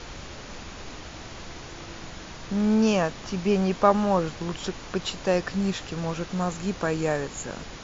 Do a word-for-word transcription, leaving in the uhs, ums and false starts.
нет тебе не поможет лучше почитай книжки может мозги появятся